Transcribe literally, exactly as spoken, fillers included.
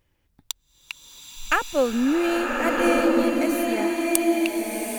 Apple nyui aɖee nye esia.